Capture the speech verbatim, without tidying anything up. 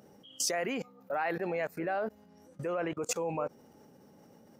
स्याहारी र अहिले चाहिँ म यहाँ फिलहाल देउरालीको छेउमा